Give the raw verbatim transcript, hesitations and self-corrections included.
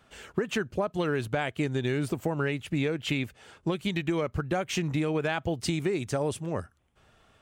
Richard Plepler is back in the news, the former H B O chief, looking to do a production deal with Apple T V. Tell us more.